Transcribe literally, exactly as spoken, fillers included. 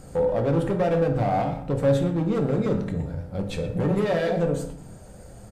तो अगर उसके बारे में था तो फैसले को ये ना क्यों है? अच्छा, फिर ये है